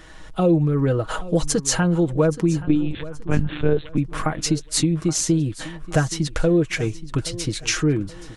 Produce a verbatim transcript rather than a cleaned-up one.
Oh Marilla, what a tangled web we weave when first we practice to deceive. That is poetry, but it is true.